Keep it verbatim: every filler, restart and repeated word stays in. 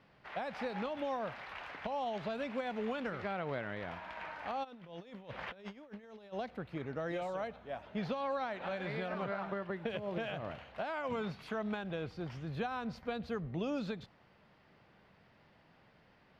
That's it. No more calls. I think we have a winner. We got a winner, yeah. Unbelievable. You were nearly electrocuted. Are you yes, all right? Sir. Yeah. He's all right, ladies and gentlemen. We're being told he's all right. That was tremendous. It's the John Spencer Blues Experience.